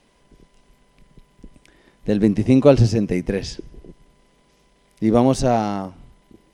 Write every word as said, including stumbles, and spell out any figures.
Del veinticinco al sesenta y tres. Y vamos a